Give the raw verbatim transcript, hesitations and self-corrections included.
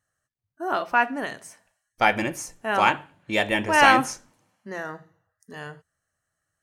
Oh, five minutes. Five minutes? Oh. Flat? You got it down to well, science? No. No.